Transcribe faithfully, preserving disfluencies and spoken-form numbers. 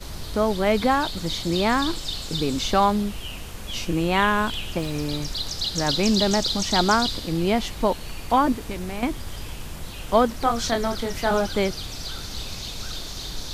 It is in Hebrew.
אותו רגע ושנייה לנשום, שנייה אה, להבין באמת כמו שאמרת, אם יש פה עוד אמת, עוד פרשנות שאפשר לתת.